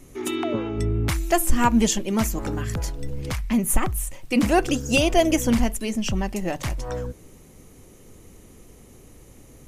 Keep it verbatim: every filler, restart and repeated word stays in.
Das haben wir schon immer so gemacht. Ein Satz, den wirklich jeder im Gesundheitswesen schon mal gehört hat.